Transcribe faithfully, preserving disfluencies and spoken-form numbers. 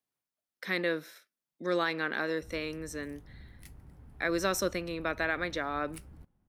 kind of relying on other things, and I was also thinking about that at my job.